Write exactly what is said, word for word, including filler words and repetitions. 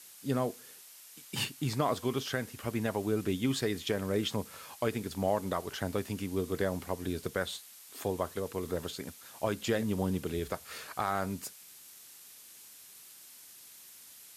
you know, he's not as good as Trent. He probably never will be. You say it's generational. I think it's more than that with Trent. I think he will go down probably as the best fullback Liverpool have ever seen. I genuinely believe that. And